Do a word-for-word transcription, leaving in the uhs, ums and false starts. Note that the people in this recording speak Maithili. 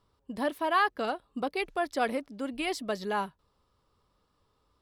धड़फड़ा कऽ बकेट पर चढ़ैत दुर्गेश बजलाह।